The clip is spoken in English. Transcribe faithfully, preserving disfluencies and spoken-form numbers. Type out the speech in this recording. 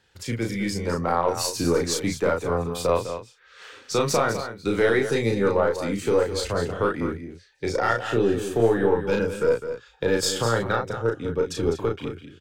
too busy using their mouths to like speak death around themselves. Sometimes the very thing in your life that you feel like is trying to hurt you is actually for your benefit, and it's trying not to hurt you but to equip you.